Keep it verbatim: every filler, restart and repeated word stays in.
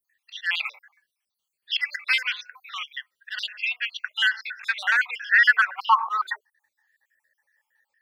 shadow. She was very school and attended classes and Alexander Walker.